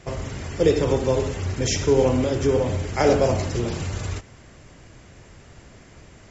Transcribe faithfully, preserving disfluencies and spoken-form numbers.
وليتفضل مشكورا مأجورا على بركة الله.